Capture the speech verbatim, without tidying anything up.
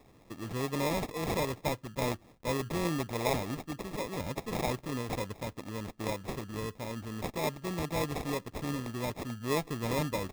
it was organised. Also the fact that they, they were doing the delays, which is, you know, it's just hoping also the fact that we want to be able to see the airplanes in the sky, but then they gave us the opportunity to actually walk around those